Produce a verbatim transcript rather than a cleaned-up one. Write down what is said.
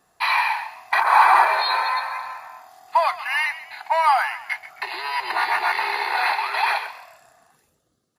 Hockey Spike!